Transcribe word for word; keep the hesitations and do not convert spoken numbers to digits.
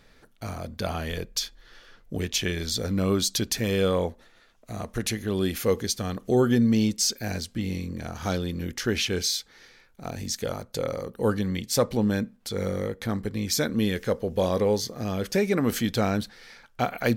uh, diet, which is a nose to tail, uh, particularly focused on organ meats as being uh, highly nutritious. Uh, he's got uh, organ meat supplement uh, company. Sent me a couple bottles. Uh, I've taken them a few times. I, I